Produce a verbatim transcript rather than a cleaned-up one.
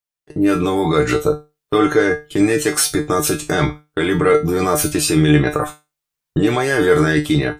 Ни одного гаджета. Только Kinetix пятнадцать эм, калибра двенадцать и семь миллиметров. Не моя верная Киня.